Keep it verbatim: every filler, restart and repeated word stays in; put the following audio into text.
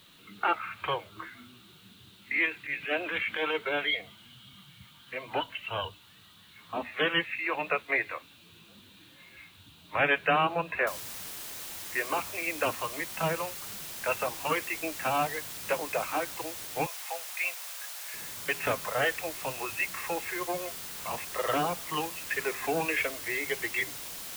Achtung! Hier ist die Sendestelle Berlin. Im Boxhaus. Auf Welle vierhundert Meter. Meine Damen und Herren, wir machen Ihnen davon Mitteilung, dass am heutigen Tage der Unterhaltungsrundfunkdienst mit Verbreitung von Musikvorführungen auf drahtlos telefonischem Wege beginnt.